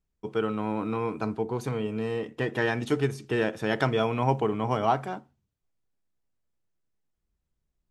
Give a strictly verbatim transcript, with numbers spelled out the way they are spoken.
pero no, no, tampoco se me viene, que, que habían dicho que, que se había cambiado un ojo por un ojo de vaca.